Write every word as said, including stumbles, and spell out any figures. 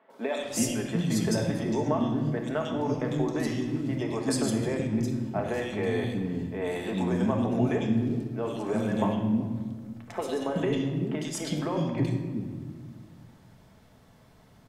L'article, je suis c'est la petite Goma, maintenant pour imposer une négociation directe avec euh, euh, le gouvernement congolais, notre gouvernement, il faut se demander qu'est-ce qui bloque